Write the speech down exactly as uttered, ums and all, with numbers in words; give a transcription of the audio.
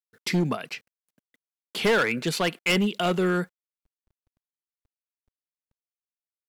too much. Caring, just like any other